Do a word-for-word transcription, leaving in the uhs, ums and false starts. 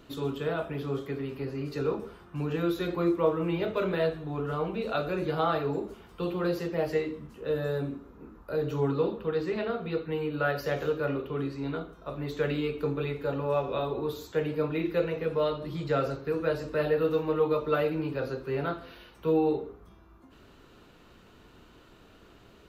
सोच है अपनी सोच के तरीके से ही चलो, मुझे उससे कोई प्रॉब्लम नहीं है। पर मैं बोल रहा हूँ भी अगर यहाँ आए हो तो थोड़े से पैसे जोड़ लो, थोड़े से है ना, भी अपनी लाइफ सेटल कर लो थोड़ी सी है ना, अपनी स्टडी एक कंप्लीट कर लो। आप, आप उस स्टडी कंप्लीट करने के बाद ही जा सकते हो। पैसे पहले तो तुम लोग अप्लाई भी नहीं कर सकते है ना। तो